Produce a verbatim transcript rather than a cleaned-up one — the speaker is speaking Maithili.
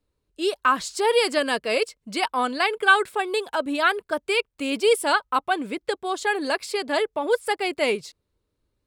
ई आश्चर्यजनक अछि जे ऑनलाइन क्राउडफंडिंग अभियान कतेक तेजीसँ अपन वित्तपोषण लक्ष्य धरि पहुँचि सकैत अछि।